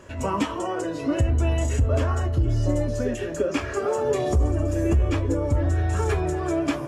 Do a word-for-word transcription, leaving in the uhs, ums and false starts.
My heart is ripping, but I keep sipping, cause I don't wanna feel no